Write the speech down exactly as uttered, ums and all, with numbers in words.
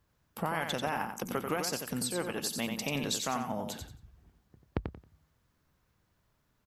Prior to that, the Progressive Conservatives maintained a stronghold.